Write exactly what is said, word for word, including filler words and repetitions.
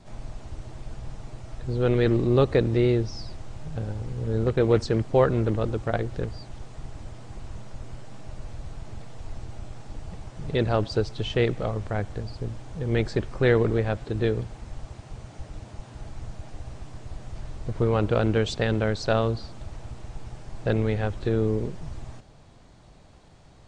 Because when we look at these, uh, when we look at what's important about the practice, it helps us to shape our practice. It, it makes it clear what we have to do. If we want to understand ourselves, then we have to